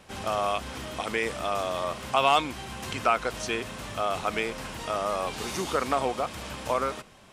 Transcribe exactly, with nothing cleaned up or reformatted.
आ, हमें आवाम की ताकत से आ, हमें रुजू करना होगा और